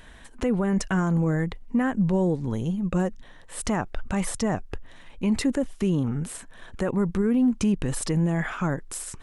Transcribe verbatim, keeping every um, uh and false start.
They went onward, not boldly, but step by step, into the themes that were brooding deepest in their hearts,